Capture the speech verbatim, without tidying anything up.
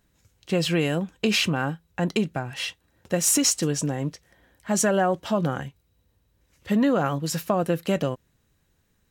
Jezreel, Ishma, and Idbash. Their sister was named Hazalelponai. Penuel was the father of Gedor.